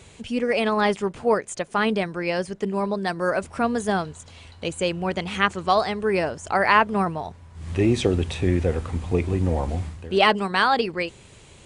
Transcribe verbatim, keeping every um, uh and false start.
Computer-analyzed reports to find embryos with the normal number of chromosomes. They say more than half of all embryos are abnormal. These are the two that are completely normal. The abnormality rate